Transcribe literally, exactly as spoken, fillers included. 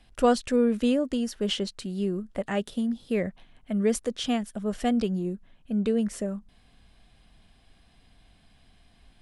'Twas to reveal these wishes to you that I came here and risked the chance of offending you in doing so.